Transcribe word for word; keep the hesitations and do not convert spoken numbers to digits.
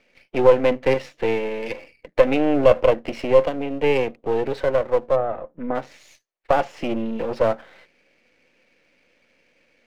Igualmente, este, también la practicidad también de poder usar la ropa más fácil, o sea,